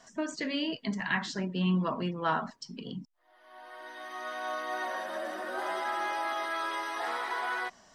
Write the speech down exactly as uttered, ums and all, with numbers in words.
supposed to be into actually being what we love to be.